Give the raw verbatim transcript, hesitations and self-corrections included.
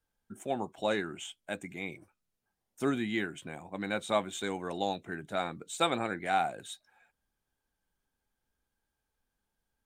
former players at the game through the years now. I mean, that's obviously over a long period of time, but seven hundred guys.